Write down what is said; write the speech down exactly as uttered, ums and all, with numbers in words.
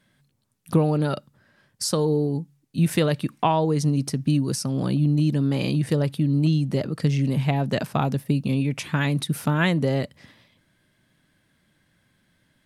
growing up. So you feel like you always need to be with someone. You need a man. You feel like you need that because you didn't have that father figure, and you're trying to find that.